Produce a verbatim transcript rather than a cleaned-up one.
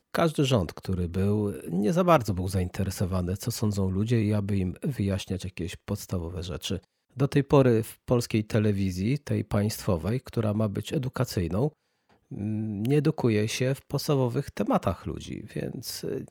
Każdy rząd, który był, nie za bardzo był zainteresowany, co sądzą ludzie i aby im wyjaśniać jakieś podstawowe rzeczy. Do tej pory w polskiej telewizji, tej państwowej, która ma być edukacyjną, mm, nie edukuje się w podstawowych tematach ludzi, więc y,